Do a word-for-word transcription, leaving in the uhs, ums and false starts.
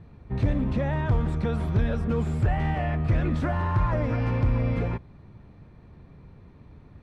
Can count, cause there's no second try.